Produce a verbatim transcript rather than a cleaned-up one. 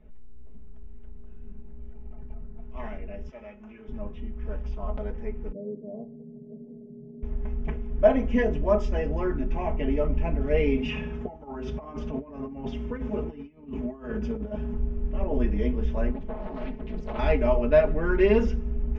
Alright, I said I'd use no cheap tricks, so I'm going to take the nose off. Many kids, once they learn to talk at a young, tender age, form a response to one of the most frequently used words in the, not only the English language, but languages I know, and that word is